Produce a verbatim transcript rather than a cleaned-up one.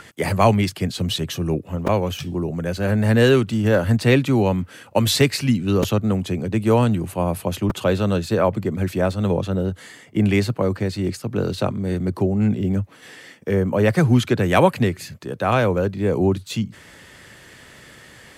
Ja, han var jo mest kendt som seksolog. Han var jo også psykolog, men altså, han, han havde jo de her... Han talte jo om, om sexlivet og sådan nogle ting, og det gjorde han jo fra, fra slut tresserne, og især op igennem halvfjerdserne, hvor han havde en læserbrevkasse i Ekstrabladet sammen med, med konen Inger. Øhm, og jeg kan huske, da jeg var knægt, der, der har jeg jo været de der otte ti